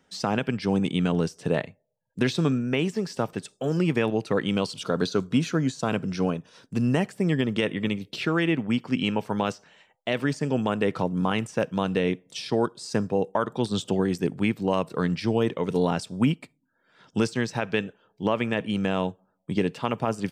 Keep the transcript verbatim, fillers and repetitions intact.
Sign up and join the email list today. There's some amazing stuff that's only available to our email subscribers, so be sure you sign up and join. The next thing you're going to get, you're going to get curated weekly email from us every single Monday called Mindset Monday. Short, simple articles and stories that we've loved or enjoyed over the last week. Listeners have been loving that email. We get a ton of positive